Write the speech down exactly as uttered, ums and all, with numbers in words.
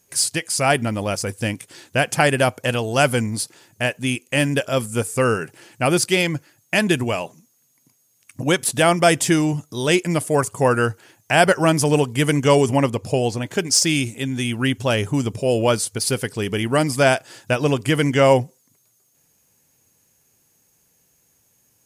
stick side nonetheless, I think. That tied it up at elevens at the end of the third. Now, this game ended well. Whips down by two late in the fourth quarter. Abbott runs a little give and go with one of the poles, and I couldn't see in the replay who the pole was specifically, but he runs that that little give and go.